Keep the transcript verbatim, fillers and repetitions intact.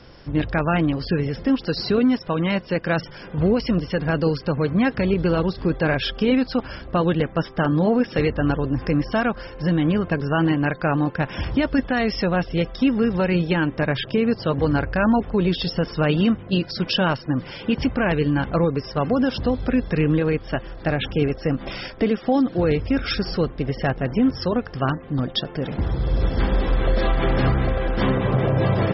Меркаванне ў сувязі з тым, што сёння спаўняецца якраз восемьдесят гадоў з таго дня, калі беларускую Тарашкевіцу паводле пастановы Савета народных камісараў замяніла так званая наркамаўка. Я пытаюся вас, які вы варыянт Тарашкевіцу або наркамаўку лічыце сваім і сучасным, і ці правільна робіць Свабода, што прытрымліваецца Тарашкевіцы. Телефон у эфир шестьсот пятьдесят один сорок два ноль четыре.